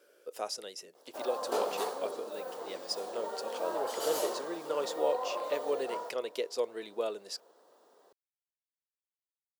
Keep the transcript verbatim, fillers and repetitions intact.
but fascinating. If you'd like to watch it, I've put a link in the episode notes. I highly recommend it. It's a really nice watch. Everyone in it kind of gets on really well in this